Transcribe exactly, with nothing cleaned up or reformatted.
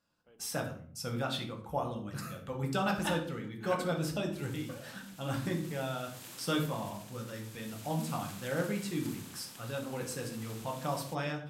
seven. So we've actually got quite a long way to go. But we've done episode three. We've got to episode three. And I think uh, so far, where they've been on time, they're every two weeks. I don't know what it says in your podcast player,